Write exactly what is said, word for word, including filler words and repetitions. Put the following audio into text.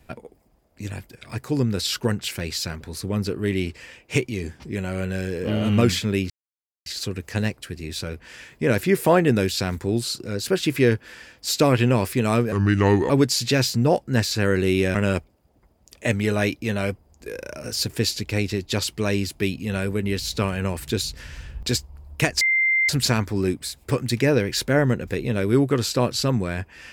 you know, I call them the scrunch face samples, the ones that really hit you, you know, and uh, mm. emotionally sort of connect with you. So, you know, if you're finding those samples, uh, especially if you're starting off, you know, I mean, I, I would suggest not necessarily uh, trying to emulate, you know, a sophisticated Just Blaze beat, you know, when you're starting off. Just, just get some sample loops, put them together, experiment a bit. You know, we all got to start somewhere,